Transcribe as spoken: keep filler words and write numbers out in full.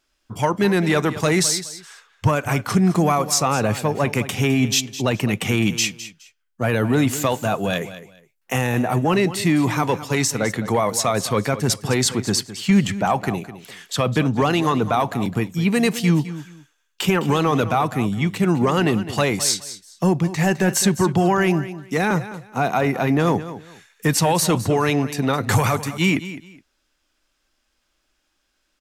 apartment in the other place, but I couldn't go outside. I felt like a caged, like in a cage, right? I really felt that way. And I wanted to have a place that I could go outside. So I got this place with this huge balcony. So I've been running on the balcony, but even if you can't run on the balcony, you can run in place. Oh, but Ted, that's super boring. Yeah, I, I, I know. It's also boring to not go out to eat.